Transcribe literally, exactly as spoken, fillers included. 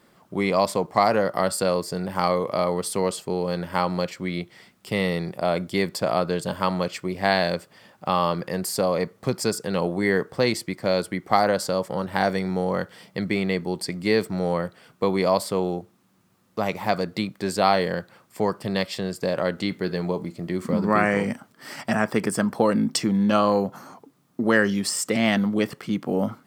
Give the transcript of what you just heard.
we also pride our, ourselves in how uh, resourceful and how much we can uh, give to others and how much we have. Um, and so it puts us in a weird place because we pride ourselves on having more and being able to give more, but we also like have a deep desire for connections that are deeper than what we can do for other right. people. Right. And I think it's important to know where you stand with people